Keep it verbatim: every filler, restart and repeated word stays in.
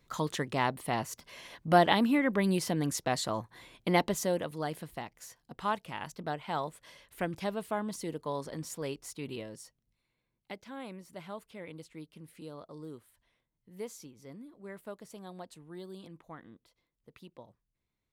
Culture Gab Fest, but I'm here to bring you something special, an episode of Life Effects, a podcast about health from Teva Pharmaceuticals and Slate Studios. At times, the healthcare industry can feel aloof. This season, we're focusing on what's really important, the people.